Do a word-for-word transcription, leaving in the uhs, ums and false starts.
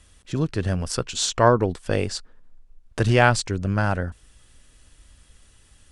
She looked at him with such a startled face that he asked her the matter.